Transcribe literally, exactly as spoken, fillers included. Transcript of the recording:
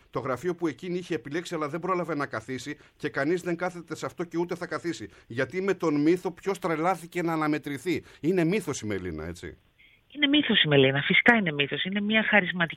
Το γραφείο που εκείνη είχε επιλέξει, αλλά δεν πρόλαβε να καθίσει και κανείς δεν κάθεται σε αυτό και ούτε θα καθίσει. Γιατί με τον μύθο ποιος τρελάθηκε να αναμετρηθεί. Είναι μύθος η Μελίνα, έτσι. Είναι μύθος η Μελίνα, φυσικά είναι μύθος. Είναι μια χαρισματική